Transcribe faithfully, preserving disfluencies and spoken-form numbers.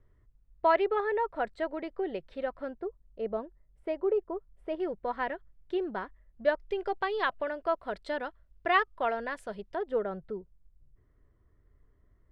ପରିବହନ ଖର୍ଚ୍ଚଗୁଡ଼ିକୁ ଲେଖି ରଖନ୍ତୁ ଏବଂ ସେଗୁଡ଼ିକୁ ସେହି ଉପହାର କିମ୍ବା ବ୍ୟକ୍ତିଙ୍କ ପାଇଁ ଆପଣଙ୍କ ଖର୍ଚ୍ଚର ପ୍ରାକ୍‌କଳନା ସହିତ ଯୋଡ଼ନ୍ତୁ ।